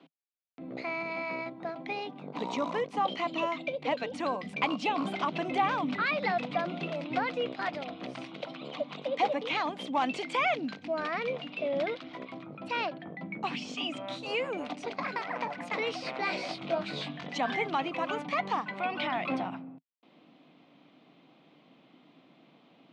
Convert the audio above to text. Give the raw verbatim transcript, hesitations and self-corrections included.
Peppa Pig. Put your boots on, Peppa. Peppa talks and jumps up and down. I love jumping in muddy puddles. Peppa counts one to ten. One, two, ten. Oh, she's cute. Splish, splash, splosh. Jump in muddy puddles, Peppa. From character.